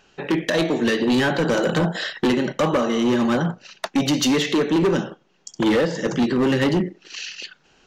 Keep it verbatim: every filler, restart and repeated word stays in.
Type of laser, यहां तक आता था, लेकिन अब आ गया ये हमारा is GST applicable, yes applicable है जी।